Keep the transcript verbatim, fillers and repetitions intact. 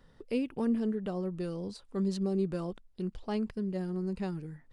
Eight one hundred dollar bills from his money belt and planked them down on the counter.